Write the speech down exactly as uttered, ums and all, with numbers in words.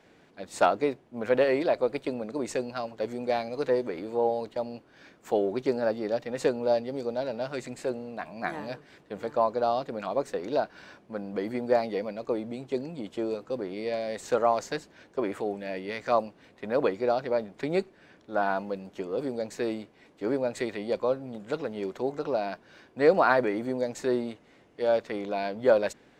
Sợ cái mình phải để ý là coi cái chân mình có bị sưng không, tại viêm gan nó có thể bị vô trong phù cái chân hay là gì đó thì nó sưng lên, giống như cô nói là nó hơi sưng sưng nặng nặng á, thì mình phải coi cái đó. Thì mình hỏi bác sĩ là mình bị viêm gan vậy mà nó có bị biến chứng gì chưa, có bị uh, cirrhosis, có bị phù nề gì hay không. Thì nếu bị cái đó thì thứ nhất là mình chữa viêm gan C. Chữa viêm gan C thì giờ có rất là nhiều thuốc, rất là nếu mà ai bị viêm gan C uh, thì là giờ là